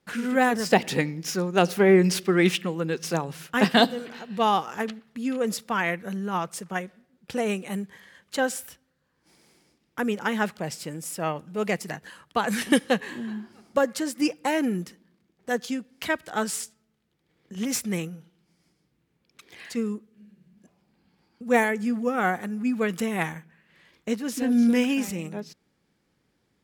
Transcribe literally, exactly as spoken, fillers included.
incredible setting. So that's very inspirational in itself. I can, well, I, you inspired a lot by playing and just, I mean, I have questions, so we'll get to that. But, yeah. but just the end, that you kept us listening to where you were and we were there. It was That's amazing. Okay. That's